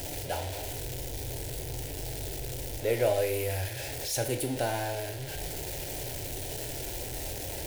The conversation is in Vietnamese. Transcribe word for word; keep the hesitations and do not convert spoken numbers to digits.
động. Để rồi sau khi chúng ta